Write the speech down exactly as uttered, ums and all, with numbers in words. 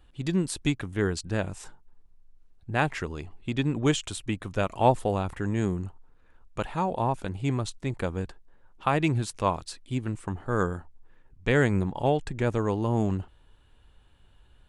He didn't speak of Vera's death. Naturally, he didn't wish to speak of that awful afternoon, but how often he must think of it, hiding his thoughts even from her, bearing them altogether alone.